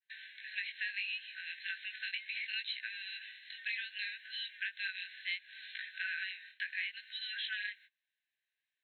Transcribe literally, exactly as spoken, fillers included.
veseli, chcela som sa vypichnúť tú prírodnú okolo, preto vlastne aj taká jednoduchá.